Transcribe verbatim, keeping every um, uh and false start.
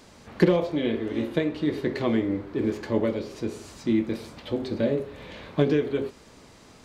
Good afternoon, everybody. Thank you for coming in this cold weather to see this talk today. I'm David.